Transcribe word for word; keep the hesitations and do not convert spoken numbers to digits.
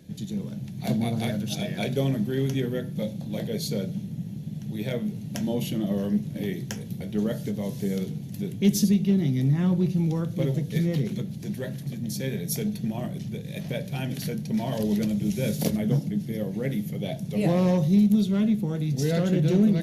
to do it. I, I, I understand. I, I don't agree with you, Rick, but like I said, we have a motion or a, a directive out there that... It's a beginning, and now we can work with the committee. It, but the directive didn't say that. It said tomorrow. At that time, it said tomorrow we're going to do this, and I don't think they are ready for that. Yeah. Well, he was ready for it. He we started doing